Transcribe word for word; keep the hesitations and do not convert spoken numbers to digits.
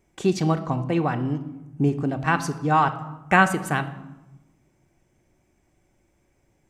ขี้ชะมดของไต้หวันมีคุณภาพสุดยอด เก้าสิบสาม